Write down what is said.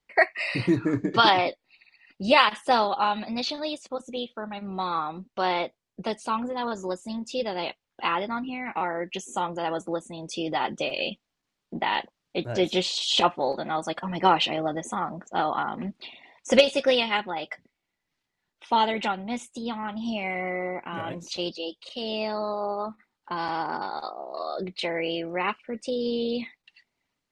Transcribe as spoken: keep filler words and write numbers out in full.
But yeah, so um initially it's supposed to be for my mom, but the songs that I was listening to that I added on here are just songs that I was listening to that day that it, it Nice. just shuffled and I was like, "Oh my gosh, I love this song." So um so basically I have like Father John Misty on here, um Nice. J J Cale, uh Jerry Rafferty,